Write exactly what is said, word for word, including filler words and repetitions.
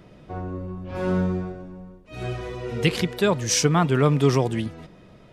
Décrypteur du chemin de l'homme d'aujourd'hui.